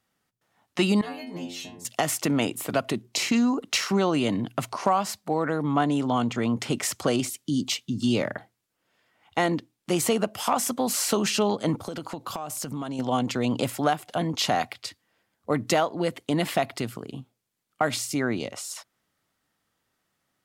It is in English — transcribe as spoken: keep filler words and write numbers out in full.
The United Nations estimates that up to two trillion dollars of cross-border money laundering takes place each year. And they say the possible social and political costs of money laundering, if left unchecked or dealt with ineffectively, are serious.